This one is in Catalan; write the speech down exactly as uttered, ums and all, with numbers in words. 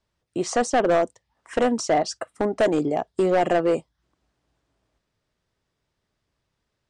i sacerdot Francesc Fontanella i Garraver.